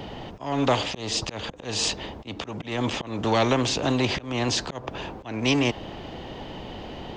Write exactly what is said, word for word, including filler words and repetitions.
aandag vestig is die probleem van dwelms in die gemeenskap, maar nie net